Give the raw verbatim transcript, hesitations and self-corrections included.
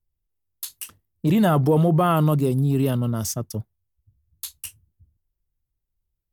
iri na abụọ mụbaa anọ ga-enye iri anọ na asatọ.